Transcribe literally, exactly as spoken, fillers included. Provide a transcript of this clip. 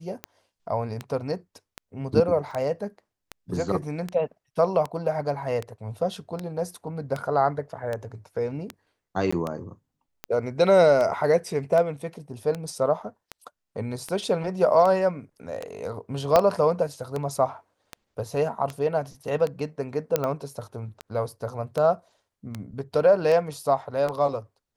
ميديا او الانترنت مضرة مم. لحياتك، بالظبط. بفكرة ان انت تطلع كل حاجة لحياتك. ما ينفعش كل الناس تكون متدخلة عندك في حياتك، انت فاهمني؟ ايوه ايوه. يعني ده انا حاجات فهمتها من فكرة الفيلم الصراحة، ان السوشيال ميديا اه هي م- مش غلط لو انت هتستخدمها صح، بس هي حرفيا هتتعبك جدا جدا لو انت استخدمت لو استخدمتها بالطريقة اللي هي مش صح، اللي هي الغلط.